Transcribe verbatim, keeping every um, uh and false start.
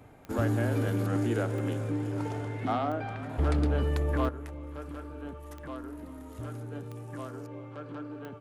Right hand and repeat after me. I, President Carter, President Carter, President Carter, President